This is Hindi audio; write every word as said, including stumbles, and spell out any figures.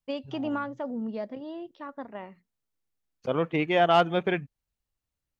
देख के हाँ। दिमाग सा घूम गया था, ये क्या कर रहा है। चलो ठीक है यार, आज मैं फिर